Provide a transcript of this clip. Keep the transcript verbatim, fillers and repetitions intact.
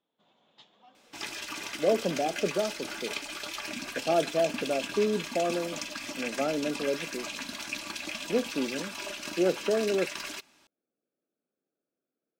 Welcome back to Droplet Space, the podcast about food, farming, and environmental education. This season, we are sharing the